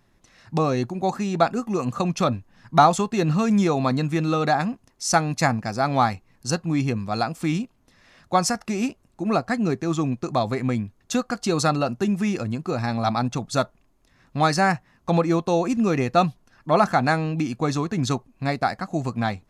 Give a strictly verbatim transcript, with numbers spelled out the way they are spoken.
Bởi cũng có khi bạn ước lượng không chuẩn, báo số tiền hơi nhiều mà nhân viên lơ đãng, xăng tràn cả ra ngoài, rất nguy hiểm và lãng phí. Quan sát kỹ cũng là cách người tiêu dùng tự bảo vệ mình trước các chiêu gian lận tinh vi ở những cửa hàng làm ăn chộp giật. Ngoài ra, còn một yếu tố ít người để tâm, đó là khả năng bị quấy rối tình dục ngay tại các khu vực này.